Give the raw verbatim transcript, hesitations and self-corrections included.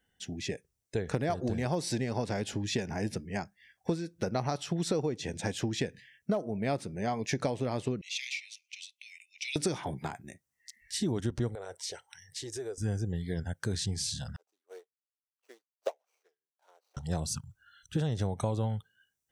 出现，对，可能要五年后十年后才会出现还是怎么样，或是等到他出社会前才出现，那我们要怎么样去告诉他说你现在学什么就是对的？我觉得这个好难耶、欸、其实我觉得不用跟他讲，其实这个真的是每一个人他个性使然，他自己会去找寻他想要什么。就像以前我高中